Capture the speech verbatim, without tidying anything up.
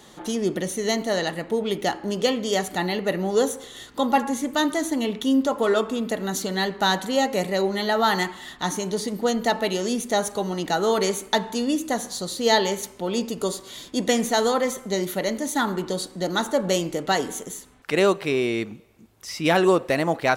y presidente de la República, Miguel Díaz-Canel Bermúdez, con participantes en el quinto Coloquio Internacional Patria que reúne en La Habana a ciento cincuenta periodistas, comunicadores, activistas sociales, políticos y pensadores de diferentes ámbitos de más de veinte países. Creo que si algo tenemos que